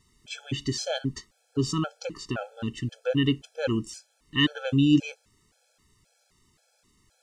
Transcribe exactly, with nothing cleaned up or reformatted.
Jewish descent, the son of textile merchant Benedict Perutz, and of Emilia